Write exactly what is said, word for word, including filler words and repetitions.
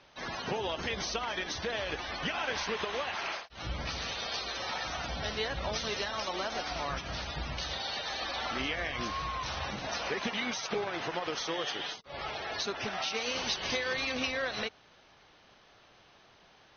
Pull up inside instead. Giannis with the left. And yet only down eleven, Mark. Niang. They could use scoring from other sources. So can James carry you here and make